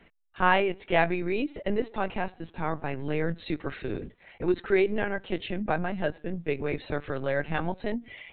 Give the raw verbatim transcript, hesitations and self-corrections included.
Hi, it's Gabby Reese, and this podcast is powered by Laird Superfood. It was created in our kitchen by my husband, big wave surfer Laird Hamilton,